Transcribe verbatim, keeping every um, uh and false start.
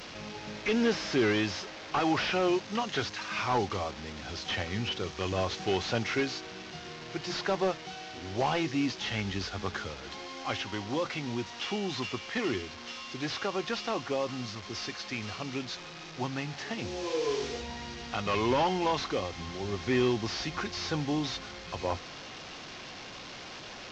In this series, I will show not just how gardening has changed over the last four centuries, but discover why these changes have occurred. I shall be working with tools of the period to discover just how gardens of the sixteen hundreds were maintained. And a long-lost garden will reveal the secret symbols of our